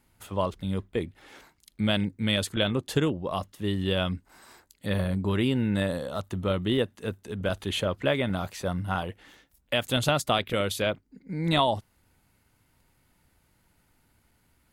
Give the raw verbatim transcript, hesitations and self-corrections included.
förvaltning är uppbyggd. Men, men jag skulle ändå tro att vi eh, går in, eh, att det bör bli ett, ett bättre köpläge än aktien här. Efter en sån här stark rörelse, ja,